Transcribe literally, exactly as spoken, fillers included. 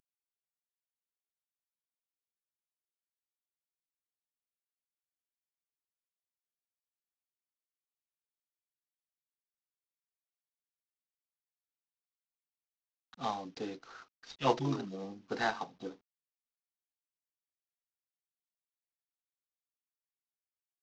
啊，对，可要多可能不太好，对。